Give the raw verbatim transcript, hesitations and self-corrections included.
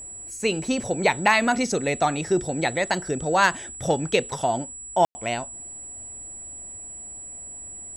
สิ่งที่ผมอยากได้มากที่สุดเลยตอนนี้คือผมอยากได้ตังค์คืนเพราะว่าผมเก็บของออกแล้ว